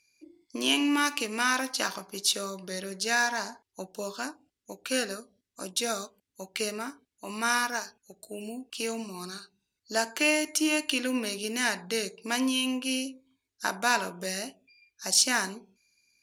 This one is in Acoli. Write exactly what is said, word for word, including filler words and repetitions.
Nying ma kimaro cako pi co obedo ojara, opoka, okelo, ojok, okema, omara, okumu ki omuna. Lake tye ki lumegine adek ma nyinggi Abalobe, Acan